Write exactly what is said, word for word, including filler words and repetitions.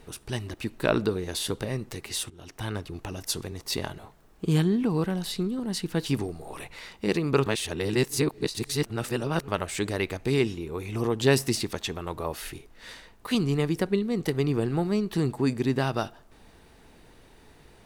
lo splenda più caldo e assopente che sull'altana di un palazzo veneziano. E allora la signora si faceva umore e rimbrottava le lezioni che si affelavano a asciugare i capelli o i loro gesti si facevano goffi. Quindi inevitabilmente veniva il momento in cui gridava: